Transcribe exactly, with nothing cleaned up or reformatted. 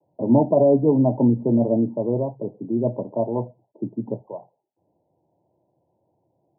Formó para ello una comisión organizadora presidida por Carlos Chiquito Suárez.